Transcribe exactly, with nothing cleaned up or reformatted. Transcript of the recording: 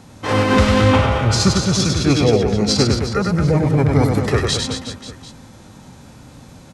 I'm sixty-six years old and say every one of them got the case.